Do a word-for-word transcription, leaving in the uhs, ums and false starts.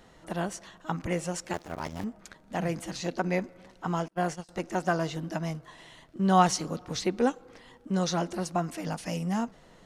altres empreses que treballen de reinserció també amb altres aspectes de l'Ajuntament. No ha sigut possible, nosaltres vam fer la feina.